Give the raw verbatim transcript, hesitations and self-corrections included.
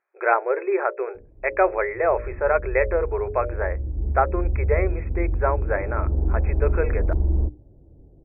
Grammarly हातूंत एका व्हडल्या ऑफिसराक लेटर बरोवपाक जाय, तातूंत कितेंय मिस्टेक जावंक जायना हाची दखल घेता.